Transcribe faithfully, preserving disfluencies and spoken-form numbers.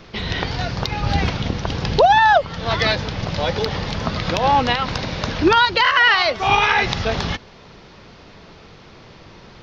Woo! Come on, guys. Michael, go on now. Come on, guys! Boys!